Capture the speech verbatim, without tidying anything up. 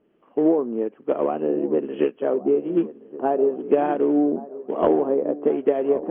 خڵۆمیێت و کە ئەوانە بێت لەژێر چاودێری پارێزگار و ئەو هەیئەتە ئیداریەکە